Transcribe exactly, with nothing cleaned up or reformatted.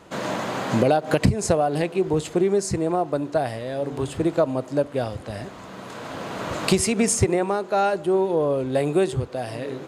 बड़ा कठिन सवाल है कि भोजपुरी में सिनेमा बनता है और भोजपुरी का मतलब क्या होता है। किसी भी सिनेमा का जो लैंग्वेज होता है,